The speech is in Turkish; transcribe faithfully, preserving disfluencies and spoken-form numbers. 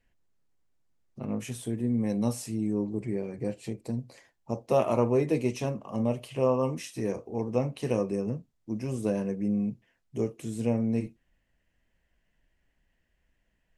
Sana bir şey söyleyeyim mi? Nasıl iyi olur ya gerçekten. Hatta arabayı da geçen Anar kiralamıştı ya. Oradan kiralayalım. Ucuz da yani bin dört yüz lira mı ne